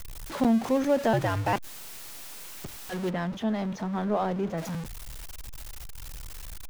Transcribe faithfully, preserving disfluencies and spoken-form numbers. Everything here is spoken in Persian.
کنکور رو دادم، بعد بودم چون امتحان رو عالی دادم.